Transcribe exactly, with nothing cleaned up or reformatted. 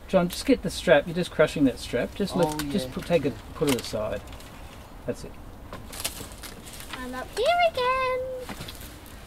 John, just get the strap. You're just crushing that strap. Just lift. Oh, yeah. Just put, take it. Put it aside. That's it. I'm up here again.